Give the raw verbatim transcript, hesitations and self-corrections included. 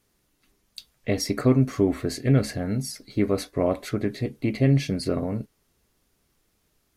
As he couldn't prove his innocence, he was brought to the detention zone.